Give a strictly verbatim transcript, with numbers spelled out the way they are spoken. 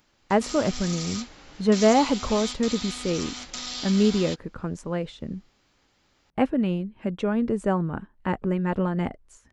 As for Éponine, Javert had caused her to be seized, a mediocre consolation. Éponine had joined Azelma at Les Madelonettes,